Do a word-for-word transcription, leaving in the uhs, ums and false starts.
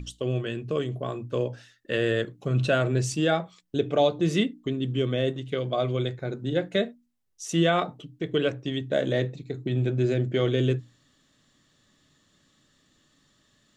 questo momento, in quanto eh, concerne sia le protesi, quindi biomediche o valvole cardiache, sia tutte quelle attività elettriche, quindi ad esempio le